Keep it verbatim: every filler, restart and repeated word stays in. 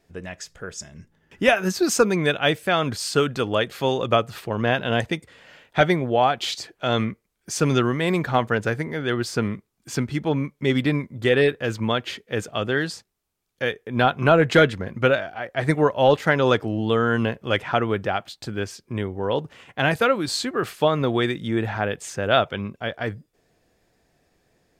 the next person. Yeah, this was something that I found so delightful about the format. And I think having watched um, some of the remaining conference, I think that there was some some people maybe didn't get it as much as others. Uh, not not a judgment, but I, I think we're all trying to like learn like how to adapt to this new world. And I thought it was super fun the way that you had had it set up. And I, I